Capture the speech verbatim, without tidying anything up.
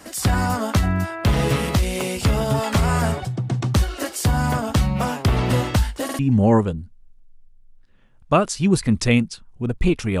It's summer, baby, you're mine. It's summer. Morven. But he was content with a Patreon.